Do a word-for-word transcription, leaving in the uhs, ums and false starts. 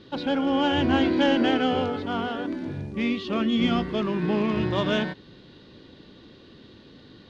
Ser buena y generosa y soñó con un mundo de